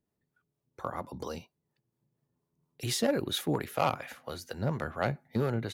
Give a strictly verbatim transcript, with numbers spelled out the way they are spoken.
Probably. He said it was forty-five was the number, right? He wanted us